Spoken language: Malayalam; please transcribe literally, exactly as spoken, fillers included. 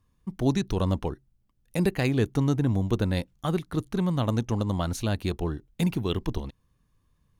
പൊതി തുറന്നപ്പോൾ, എന്റെ കൈയിൽ എത്തുന്നതിന് മുമ്പ് തന്നെ അതിൽ കൃത്രിമം നടന്നിട്ടുണ്ടെന്ന് മനസ്സിലാക്കിയപ്പോൾ എനിക്ക് വെറുപ്പ് തോന്നി.